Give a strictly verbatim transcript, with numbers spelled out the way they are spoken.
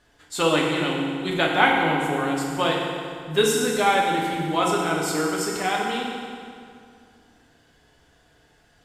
So, like, you know, we've got that going for us, but this is a guy that if he wasn't at a service academy,